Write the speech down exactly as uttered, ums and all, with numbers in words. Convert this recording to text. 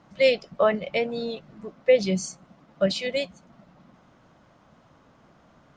played on any book pages, or should it?